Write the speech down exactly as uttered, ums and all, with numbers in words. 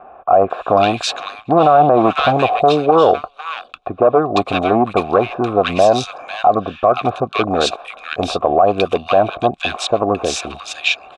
I exclaimed. You and I may reclaim the whole world. Together we can lead the races of men out of the darkness of ignorance into the light of advancement and civilization.